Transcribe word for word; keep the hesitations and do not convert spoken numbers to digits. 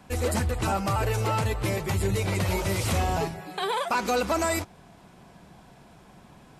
झटका मार मार के बिजली गिरी देखा पागल बनाई